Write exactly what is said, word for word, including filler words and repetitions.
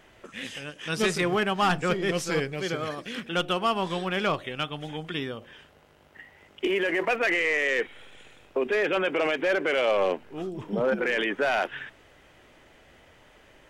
No, no sé no si sé. es bueno o malo, sí, eso, no sé, no pero sé. Lo tomamos como un elogio, no como un cumplido. Y lo que pasa que ustedes son de prometer, pero uh, no de realizar.